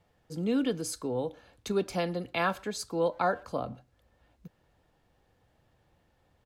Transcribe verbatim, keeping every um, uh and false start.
new to the school to attend an after-school art club.